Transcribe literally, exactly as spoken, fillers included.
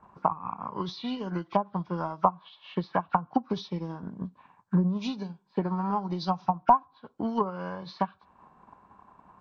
Enfin, aussi, le cas qu'on peut avoir chez certains couples, c'est le, le nid vide. C'est le moment où les enfants partent, où euh, certains